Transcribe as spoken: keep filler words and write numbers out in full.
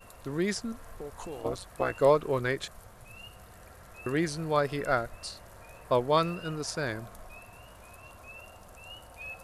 The reason or cause by God or nature, the reason why he acts, are one and the same.